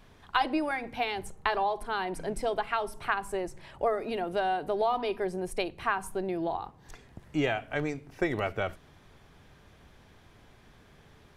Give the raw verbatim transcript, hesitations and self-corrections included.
I'd be wearing pants at all times until the House passes, or you know, the, the lawmakers in the state pass the new law. Yeah, I mean, think about that.